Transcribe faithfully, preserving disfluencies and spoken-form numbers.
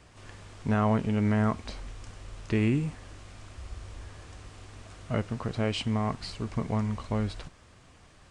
Now I want you to mount D, open quotation marks, three point one closed